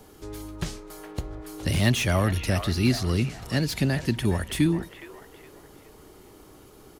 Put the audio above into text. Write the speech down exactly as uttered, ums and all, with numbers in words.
The hand shower detaches easily and is connected to our two